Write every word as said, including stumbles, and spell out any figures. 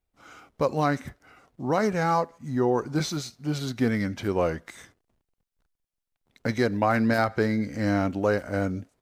But like, write out your, this is, this is getting into like, again, mind mapping and lay, and